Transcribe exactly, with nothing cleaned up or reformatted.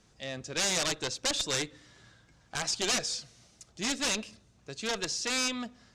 And today I'd like to especially ask you this. Do you think that you have the same